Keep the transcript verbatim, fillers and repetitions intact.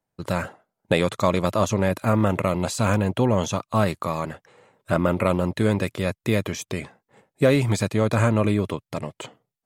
Ne, jotka olivat asuneet Ämmänrannassa hänen tulonsa aikaan, Ämmänrannan työntekijät tietysti, ja ihmiset, joita hän oli jututtanut.